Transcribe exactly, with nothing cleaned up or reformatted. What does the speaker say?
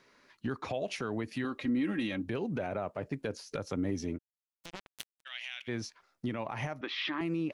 your culture with your community and build that up. I think that's that's amazing. I have is, you know, I have the shiny